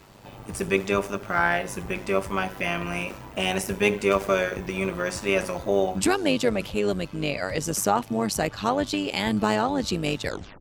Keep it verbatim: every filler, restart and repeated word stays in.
It's a big deal for the Pride, it's a big deal for my family, and it's a big deal for the university as a whole. Drum major Michaela McNair is a sophomore psychology and biology major.